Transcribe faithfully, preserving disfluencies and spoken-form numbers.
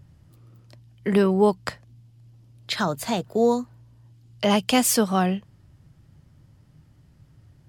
Le wok 炒菜锅 La casserole